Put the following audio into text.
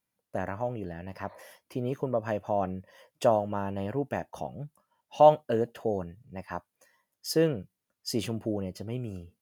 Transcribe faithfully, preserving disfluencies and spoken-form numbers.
แต่ละห้องอยู่แล้วนะครับ ทีนี้คุณประภัยพรจองมาในรูปแบบของห้อง Earth Tone นะครับ ซึ่งสีชมพูเนี่ยจะไม่มี